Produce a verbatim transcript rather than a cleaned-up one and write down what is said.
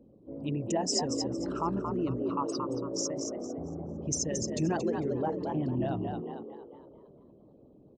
And he does so comically impossible to say. He says, "Do not let your left hand know."